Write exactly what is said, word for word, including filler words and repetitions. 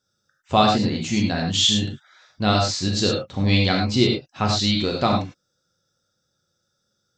发现了一具男尸。那死者同源阳介，他是一个当